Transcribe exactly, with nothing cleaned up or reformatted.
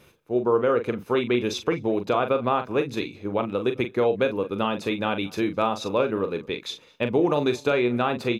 Former American three-metre springboard diver Mark Lindsay, who won an Olympic gold medal at the nineteen ninety-two Barcelona Olympics, and born on this day in nineteen